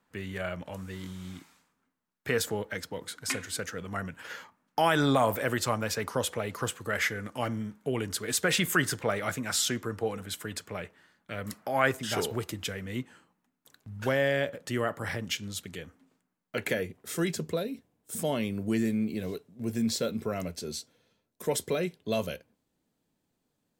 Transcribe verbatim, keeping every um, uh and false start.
the um, on the P S four, Xbox, et cetera, et cetera at the moment. I love every time they say cross-play, cross-progression. I'm all into it, especially free-to-play. I think that's super important if it's free-to-play. Um, I think sure. that's wicked, Jamie. Where do your apprehensions begin? Okay, free-to-play, fine within you know within certain parameters. Cross-play, love it.